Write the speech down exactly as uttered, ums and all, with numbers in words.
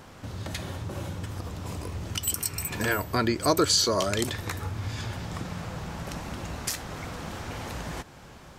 Now on the other side,